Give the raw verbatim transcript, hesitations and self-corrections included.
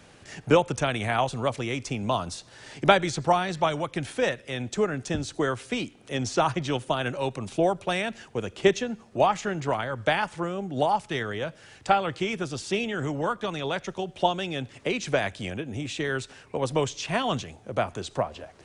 Built the tiny house in roughly eighteen months. You might be surprised by what can fit in two hundred ten square feet. Inside, you'll find an open floor plan with a kitchen, washer and dryer, bathroom, loft area. Tyler Keith is a senior who worked on the electrical, plumbing, and H V A C unit, and he shares what was most challenging about this project.